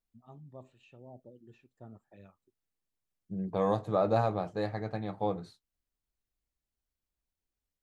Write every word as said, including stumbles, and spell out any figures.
من أنظف الشواطئ اللي شفتها في حياتي. انت لو رحت بقى دهب هتلاقي حاجة تانية خالص.